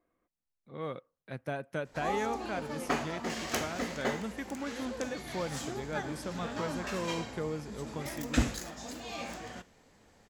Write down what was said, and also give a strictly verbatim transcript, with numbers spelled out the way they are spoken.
Ô, é, tá, tá, tá eu, cara, desse jeito aqui quase, velho. Eu não fico muito no telefone, tá ligado? Isso é uma coisa que eu, que eu, eu consigo